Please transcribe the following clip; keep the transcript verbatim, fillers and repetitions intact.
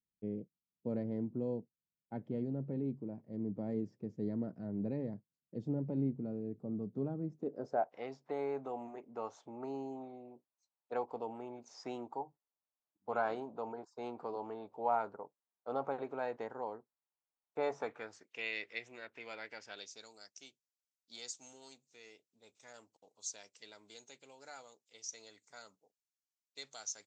Eh, por ejemplo, aquí hay una película en mi país que se llama Andrea. Es una película de cuando tú la viste, o sea, es de dos mil, dos mil, creo que dos mil cinco, por ahí, dos mil cinco, dos mil cuatro. Es una película de terror que, se, que, es- que es nativa de acá, o sea, la hicieron aquí. Y es muy de, de campo, o sea, que el ambiente que lo graban es en el campo. ¿Qué pasa?